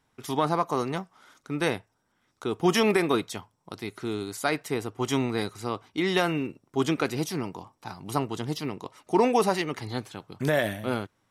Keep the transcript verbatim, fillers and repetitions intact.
두 번 사봤거든요. 근데 그 보증된 거 있죠. 어디 그 사이트에서 보증돼서 일 년 보증까지 해주는 거, 다 무상 보증 해주는 거, 그런 거 사시면 괜찮더라고요. 네. 네.